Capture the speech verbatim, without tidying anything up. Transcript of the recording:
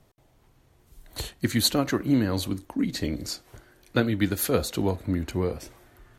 If you start your emails with greetings, let me be the first to welcome you to Earth.